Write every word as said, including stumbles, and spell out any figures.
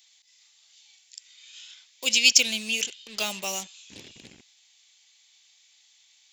удивительный мир гамбола